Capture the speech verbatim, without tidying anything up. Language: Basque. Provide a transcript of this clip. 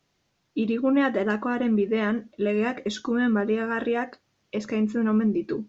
Hirigunea delakoaren bidean, legeak eskumen baliagarriak eskaintzen omen ditu.